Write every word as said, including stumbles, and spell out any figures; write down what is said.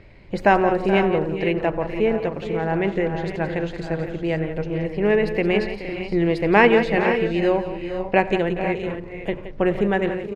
Estábamos recibiendo un treinta por ciento aproximadamente de los extranjeros que se recibían en dos mil diecinueve. Este mes, en el mes de mayo, se han recibido prácticamente por encima del